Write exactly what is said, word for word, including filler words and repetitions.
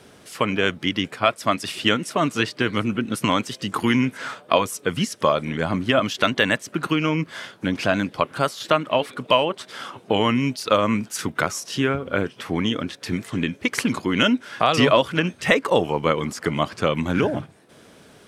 von der B D K zwanzig vierundzwanzig, der Bündnis neunzig Die Grünen aus Wiesbaden. Wir haben hier am Stand der Netzbegrünung einen kleinen Podcast-Stand aufgebaut und ähm, zu Gast hier äh, Toni und Tim von den Pixelgrünen, Hallo. Die auch einen Takeover bei uns gemacht haben. Hallo.